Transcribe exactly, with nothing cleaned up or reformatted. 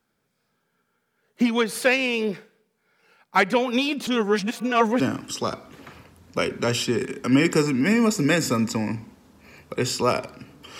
He was saying, I don't need to resist. Damn, slap. Like, that shit. I mean, because it, maybe it must have meant something to him. But it slapped.